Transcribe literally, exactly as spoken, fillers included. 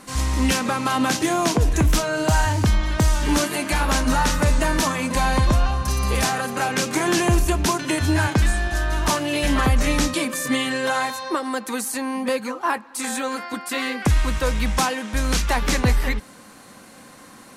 Nhờ bà mà mà beautiful life. Musica va in live ed è muy gay. E ora tra lo che lives you put it nice. Only my dream keeps me alive. Мама твой сын бегал от тяжелых путей. В итоге полюбил так и на хоть.